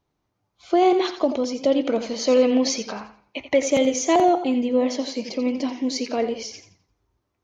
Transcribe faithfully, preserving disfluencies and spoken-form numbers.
Fue además compositor y profesor de música, especializado en diversos instrumentos musicales.